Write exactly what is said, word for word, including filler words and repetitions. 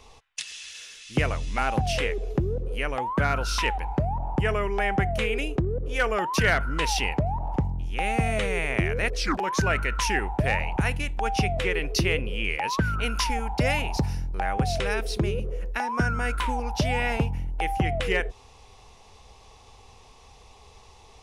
Yellow model chick, yellow bottle shipping, yellow Lamborghini, yellow top mission. Yeah, that sure looks like a toupee. I get what you get in ten years, in two days. Lois loves me, I'm on my cool J. If you get